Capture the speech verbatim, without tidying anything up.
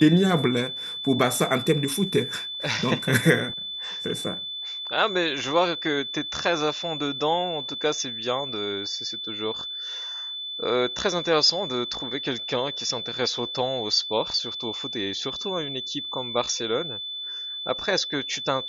indéniable pour Barça en termes de foot. Donc, c'est ça. Ah, mais je vois que t'es très à fond dedans. En tout cas, c'est bien de, c'est c'est toujours euh, très intéressant de trouver quelqu'un qui s'intéresse autant au sport, surtout au foot et surtout à une équipe comme Barcelone. Après, est-ce que tu t'in-